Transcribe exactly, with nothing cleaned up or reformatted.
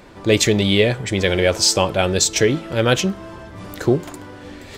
later in the year, which means I'm going to be able to start down this tree, I imagine. Cool.